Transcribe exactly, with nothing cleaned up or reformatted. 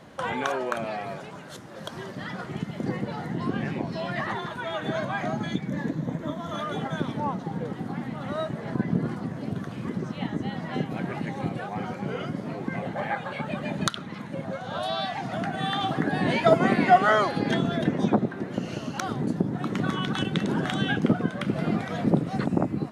I know, uh... Go, Rudy, go, Rudy!